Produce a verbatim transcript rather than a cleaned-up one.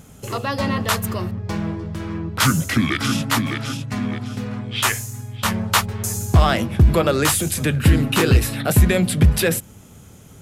Obagana dot com. I'm gonna listen to the Dream Killers. I see them to be just